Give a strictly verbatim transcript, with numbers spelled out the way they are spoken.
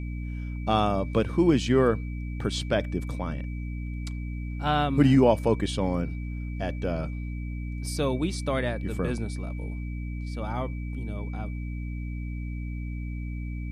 Uh, but who is your prospective client? Um, who do you all focus on at? Uh, so we start at the firm? business level. So our, you know, our